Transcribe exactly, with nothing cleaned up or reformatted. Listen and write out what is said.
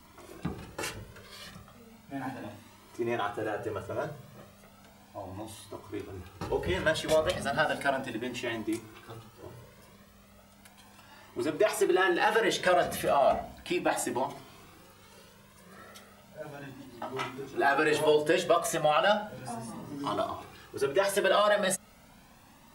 اثنين على ثلاثة اثنين على ثلاثة مثلا او نص تقريبا. اوكي ماشي واضح. اذا هذا الكرنت اللي بيمشي عندي، واذا بدي احسب الان الافريج كرنت في ار كيف بحسبه؟ الافريج فولتج بقسمه على على ار. واذا بدي احسب الار ام اس